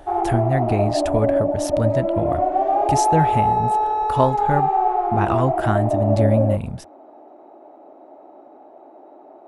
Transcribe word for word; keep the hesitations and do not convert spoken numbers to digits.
turned their gaze toward her resplendent orb, kissed their hands, called her by all kinds of endearing names.